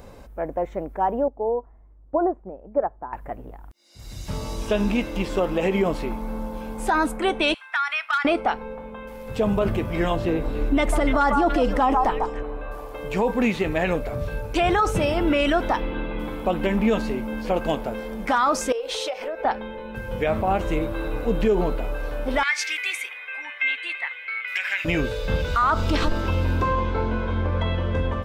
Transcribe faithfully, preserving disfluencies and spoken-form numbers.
प्रदर्शनकारियों को पुलिस ने गिरफ्तार कर लिया। संगीत की स्वर लहरियों से सांस्कृतिक ताने बाने तक, चंबल के पीड़ों से नक्सलवादियों के गढ़ तक, झोपड़ी से महलों तक, ठेलों से मेलों तक, पगडंडियों से सड़कों तक, गांव से शहरों तक, व्यापार से उद्योगों तक, राजनीति से कूटनीति तक, दखन न्यूज आपके हाथ।